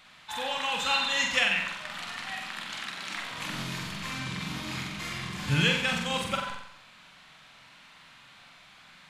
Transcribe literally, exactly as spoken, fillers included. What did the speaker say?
två noll Sandviken. Lukas Forsberg.